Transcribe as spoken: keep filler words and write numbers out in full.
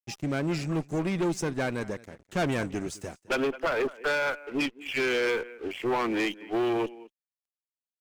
نیشتیمانیش نوکۆڵی لەو سەردانە دەکەن کامیان دروستە؟ بەڵێ تا ئێستا هیچ شوانێک بۆ